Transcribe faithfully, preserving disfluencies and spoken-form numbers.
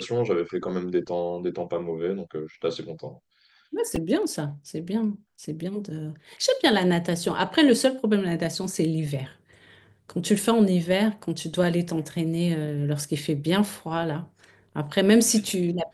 j'avais fait quand même des temps, des temps pas mauvais, donc euh, j'étais assez content. Ouais, c'est bien ça, c'est bien, c'est bien de... J'aime bien la natation. Après, le seul problème de la natation, c'est l'hiver. Quand tu le fais en hiver, quand tu dois aller t'entraîner euh, lorsqu'il fait bien froid, là. Après, même si tu n'as